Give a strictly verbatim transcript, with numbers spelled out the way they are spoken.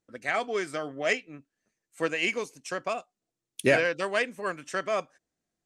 The Cowboys are waiting for the Eagles to trip up. Yeah, they're, they're waiting for them to trip up.